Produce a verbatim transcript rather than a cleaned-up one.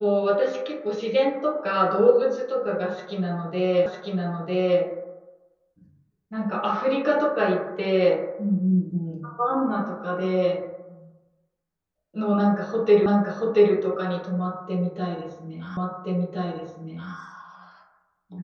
こう、私結構自然とか動物とかが好きなので、好きなので、なんかアフリカとか行って、うんうんうん。サバンナとかで、のなんかホテル、なんかホテルとかに泊まってみたいですね。泊まってみたいですね。